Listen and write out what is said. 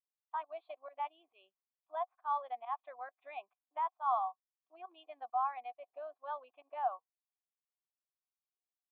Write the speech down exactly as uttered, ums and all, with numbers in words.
I wish it were that easy. Let's call it an after-work drink, that's all. We'll meet in the bar and if it goes well we can go.